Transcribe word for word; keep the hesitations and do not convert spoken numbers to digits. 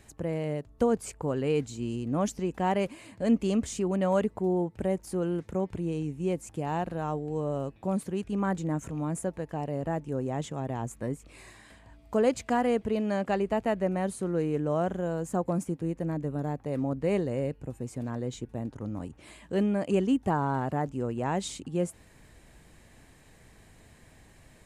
spre toți colegii noștri care în timp și uneori cu prețul propriei vieți chiar au construit imaginea frumoasă pe care Radio Iași o are astăzi. Colegi care, prin calitatea demersului lor, s-au constituit în adevărate modele profesionale și pentru noi. În elita Radio Iași este